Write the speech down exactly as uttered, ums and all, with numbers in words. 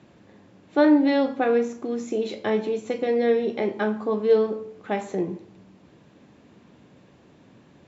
Fernvale Primary School C H I J Secondary and Anchorvale Crescent